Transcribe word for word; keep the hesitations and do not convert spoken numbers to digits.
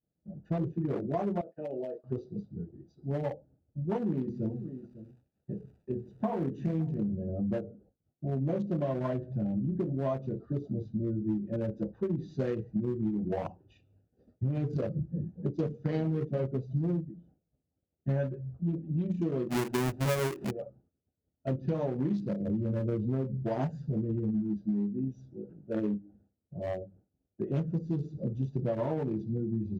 I'm trying to figure out, why do I kind of like Christmas movies? Well, one reason, reason it, it's probably changing now, but for most of my lifetime, you can watch a Christmas movie, and it's a pretty safe movie to watch. And it's a it's a family-focused movie. And usually there's no, you know, until recently, you know, there's no blasphemy in these movies. They, uh, the emphasis of just about all of these movies is